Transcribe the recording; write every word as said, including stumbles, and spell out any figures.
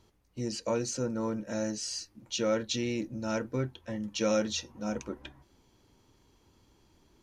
He is also known as Georgy Narbut and George Narbut.